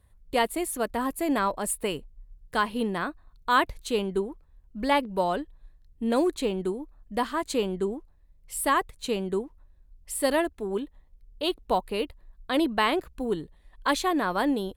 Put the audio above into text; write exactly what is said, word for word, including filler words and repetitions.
त्याचे स्वतःचे नाव असते, काहींना आठ चेंडू, ब्लॅकबॉल, नऊ चेंडू, दहा चेंडू, सात चेंडू, सरळ पूल, एक पॉकेट आणि बँक पूल अशा नावांनी